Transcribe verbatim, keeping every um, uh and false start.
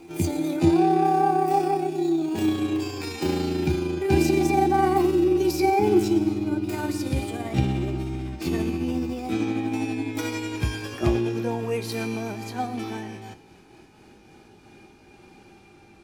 什么沧海